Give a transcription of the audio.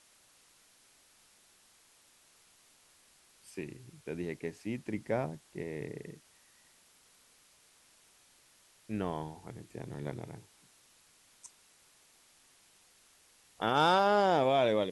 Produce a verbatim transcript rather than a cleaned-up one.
Sí, te dije que cítrica, que no, Valentina, no es la naranja. Ah, vale, vale.